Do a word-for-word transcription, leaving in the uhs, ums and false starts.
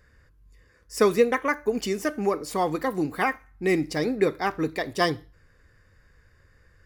Sầu riêng Đắk Lắk cũng chín rất muộn so với các vùng khác nên tránh được áp lực cạnh tranh.